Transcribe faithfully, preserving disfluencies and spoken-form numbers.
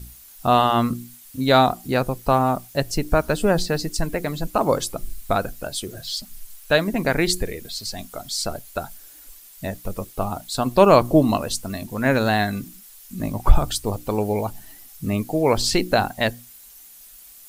Um, ja ja tota, että siitä päättäisiin yhdessä ja sitten sen tekemisen tavoista päätettäisiin yhdessä. Tämä ei ole mitenkään ristiriidassa sen kanssa, että, että tota, se on todella kummallista niin kuin edelleen niin kuin kaksituhattaluvulla niin kuulla sitä, että